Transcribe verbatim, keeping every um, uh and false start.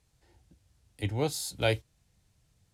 It was like